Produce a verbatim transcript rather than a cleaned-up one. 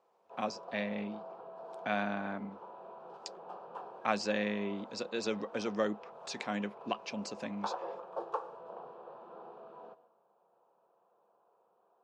as a um, as a as a as a as a rope to kind of latch onto things.